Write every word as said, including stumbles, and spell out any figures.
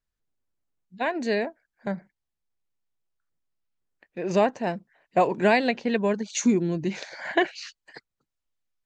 Bence heh, zaten ya o Ryan ile Kelly bu arada hiç uyumlu değil.